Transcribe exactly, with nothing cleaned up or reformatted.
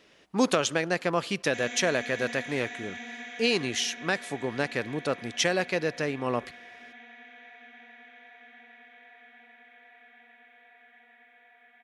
Mutasd meg nekem a hitedet cselekedetek nélkül. Én is meg fogom neked mutatni cselekedeteim alapján.